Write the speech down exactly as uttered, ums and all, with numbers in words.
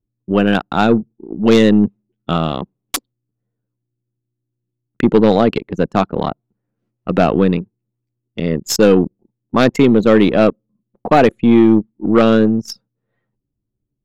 when I when uh, people don't like it because I talk a lot about winning. And so my team was already up quite a few runs